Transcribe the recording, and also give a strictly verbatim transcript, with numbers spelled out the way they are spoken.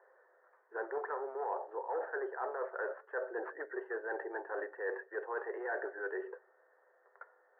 Sein dunkler Humor, so auffällig anders als Chaplins übliche Sentimentalität, wird heute eher gewürdigt.